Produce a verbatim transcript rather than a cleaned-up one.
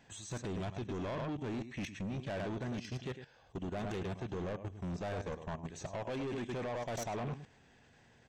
خصوصا قیمت دلار بود و یک پیش بینی کرده بودن ایشون که حدوداً قیمت دلار به پانزده هزار تومان میرسه. آقای دکتر آقای سلام.